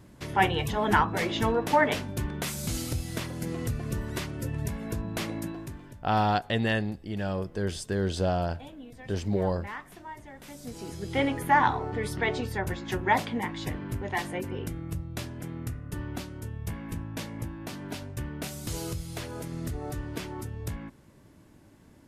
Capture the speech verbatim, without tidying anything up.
Financial and operational reporting. Uh, and then, you know, there's there's uh, there's more. Maximize our efficiencies within Excel through Spreadsheet Server's direct connection with S A P.